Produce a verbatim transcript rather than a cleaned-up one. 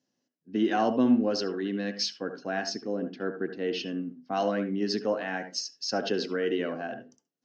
The album was a remix for classical interpretation following musical acts such as Radiohead.